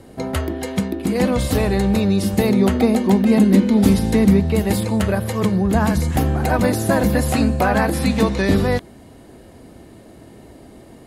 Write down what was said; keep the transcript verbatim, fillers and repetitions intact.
Quiero ser el ministerio que gobierne tu misterio y que descubra fórmulas para besarte sin parar si yo te beso.